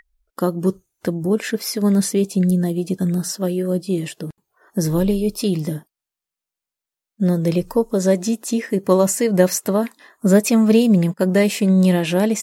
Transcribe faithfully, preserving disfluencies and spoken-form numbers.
Как будто больше всего на свете ненавидит она свою одежду. Звали ее Тильда. Но далеко позади тихой полосы вдовства, за тем временем, когда еще не рожались